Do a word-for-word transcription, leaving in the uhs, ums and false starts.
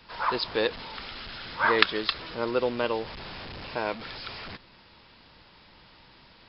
this bit engages, and a little metal tab.